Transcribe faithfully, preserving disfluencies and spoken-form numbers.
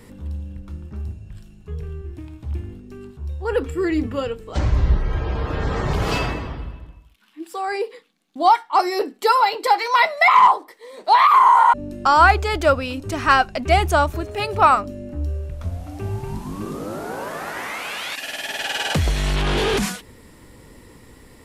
What a pretty butterfly. I'm sorry. What are you doing touching my milk? Ah! I dare Dobby to have a dance-off with Ping Pong.